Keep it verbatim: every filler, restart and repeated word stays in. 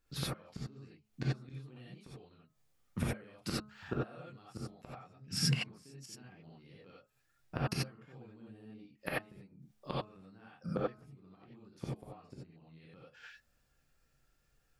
very often, because we win any tournament, very often. Uh, Masters one thousand, it was Cincinnati one year, but I don't recall him winning any, anything other than that. I think he was in the top finals in one year, but